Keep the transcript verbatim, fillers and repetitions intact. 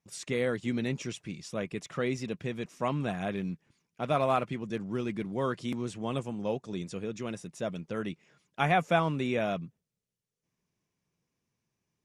scare human interest piece. Like, it's crazy to pivot from that, and I thought a lot of people did really good work. He was one of them locally, and so he'll join us at seven thirty. I have found the um,